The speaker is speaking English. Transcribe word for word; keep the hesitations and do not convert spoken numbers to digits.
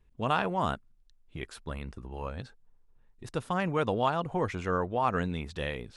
"What I want," he explained to the boys, "is to find where the wild horses are watering these days.